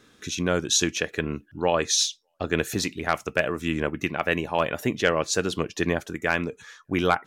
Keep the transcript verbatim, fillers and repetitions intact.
because you know that Souček and Rice are going to physically have the better of you. You know, we didn't have any height. And I think Gerrard said as much, didn't he, after the game, that we lacked